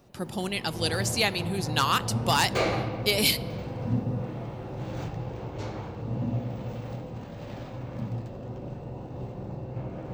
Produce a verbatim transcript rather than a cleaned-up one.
proponent of literacy. I mean, who's not? But it...